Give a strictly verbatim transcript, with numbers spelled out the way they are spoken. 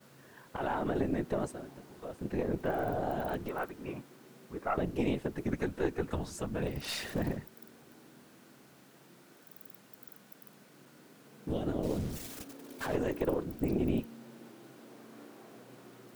على امل ان انت مثلا انت خلاص انت انت هتجيبها بجنيه ويطلع لك جنيه، فانت كده كلت كلت نص ببلاش. وانا والله حاجه زي كده برضه اتنين جنيه.